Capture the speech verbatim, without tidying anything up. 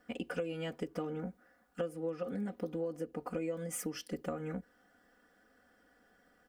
i krojenia tytoniu, rozłożony na podłodze pokrojony susz tytoniu,